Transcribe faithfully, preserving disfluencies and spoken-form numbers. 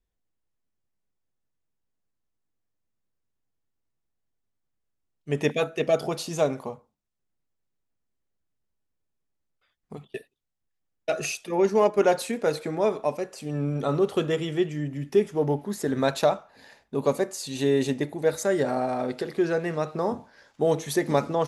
Mais t'es pas, t'es pas trop tisane, quoi. Ok. Ah, je te rejoins un peu là-dessus parce que moi, en fait, une- un autre dérivé du, du thé que je bois beaucoup, c'est le matcha. Donc, en fait, j'ai j'ai découvert ça il y a quelques années maintenant. Bon, tu sais que maintenant,